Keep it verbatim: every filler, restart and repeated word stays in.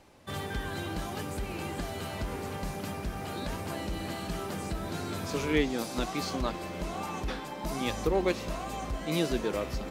К сожалению, написано не трогать и не забираться.